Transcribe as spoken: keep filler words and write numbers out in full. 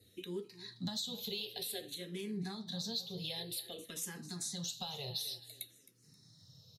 va sofrir assetjament d'altres estudiants pel passat dels seus pares.